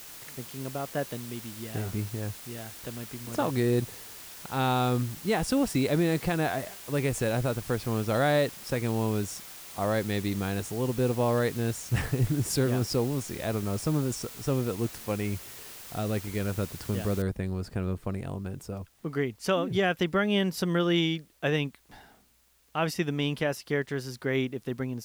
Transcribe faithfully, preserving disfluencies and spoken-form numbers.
thinking about that, then maybe yeah. Maybe yeah. Yeah, that might be more. It's all good. Um, yeah, so we'll see. I mean, I kind of, I, like I said, I thought the first one was all right. Second one was all right, maybe minus a little bit of all rightness. The third yeah. one, so we'll see. I don't know. Some of this, some of it looked funny. Uh, like again, I thought the twin yeah. brother thing was kind of a funny element. So agreed. So yeah. yeah, if they bring in some really, I think, obviously the main cast of characters is great. If they bring in